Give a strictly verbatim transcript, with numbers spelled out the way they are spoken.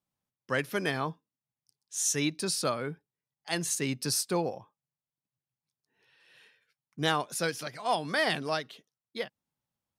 bread for now, seed to sow, and seed to store. Now, so it's like, oh man, like, yeah,